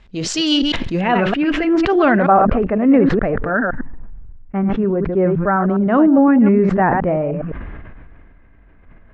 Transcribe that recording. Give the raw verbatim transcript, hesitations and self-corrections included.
You see, you have a few things to learn about taking a newspaper. And he would give Brownie no more news that day.